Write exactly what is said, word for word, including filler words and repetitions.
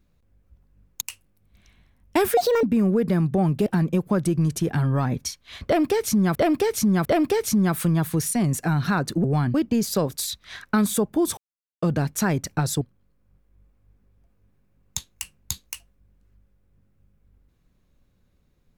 Every human being wey dem born get an equal dignity and right. Dem get nyaf, dem get nyaf, dem get nyafu nyafu sense and heart one wey dey soft and suppose other tight as well.